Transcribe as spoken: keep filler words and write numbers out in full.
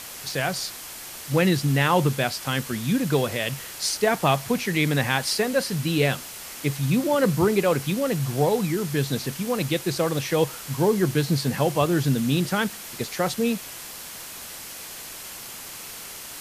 success, when is now the best time for you to go ahead, step up, put your name in the hat, send us a D M. If you want to bring it out, if you want to grow your business, if you want to get this out on the show, grow your business and help others in the meantime, because trust me,